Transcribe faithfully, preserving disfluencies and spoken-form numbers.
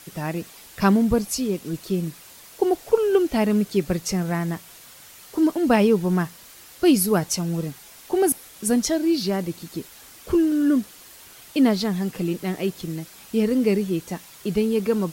tare kamun barci ya ɗauke ni, kuma kullum tare muke barcin rana, kuma in ba yau ba ma bai zuwa can wurin. Kuma zancen rijiya da kike kullum ina jan hankalin ɗan aikin nan ya ringa rihe ta idan ya gama